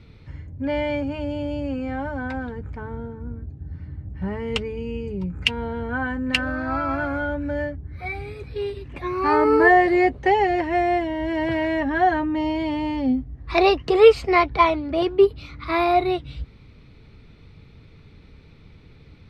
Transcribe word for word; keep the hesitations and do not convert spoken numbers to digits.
नहीं आता, हरि का नाम अमृत है हमें। हरे कृष्णा टाइम बेबी, हरे